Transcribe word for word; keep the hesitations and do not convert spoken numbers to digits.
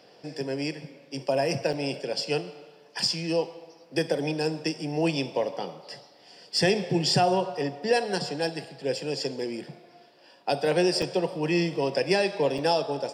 Memir, y para esta administración ha sido determinante y muy importante. Se ha impulsado el Plan Nacional de Escrituración del CENMEVIR a través del sector jurídico notarial coordinado con otras